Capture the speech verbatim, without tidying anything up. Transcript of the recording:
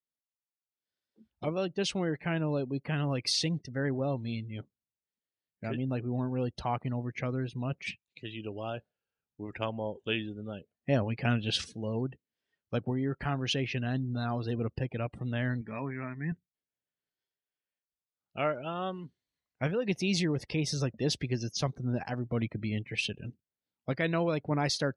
I feel like this one we were kind of like we kind of like synced very well, me and you. You know what I mean? Like we weren't really talking over each other as much. Because you know why? We were talking about Ladies of the Night. Yeah, we kind of just flowed. Like where your conversation ended, and I was able to pick it up from there and go. You know what I mean? All right. Um, I feel like it's easier with cases like this because it's something that everybody could be interested in. Like I know, like when I start